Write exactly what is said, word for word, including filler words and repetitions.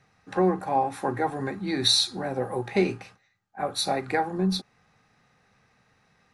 The protocol for government use rather opaque outside governments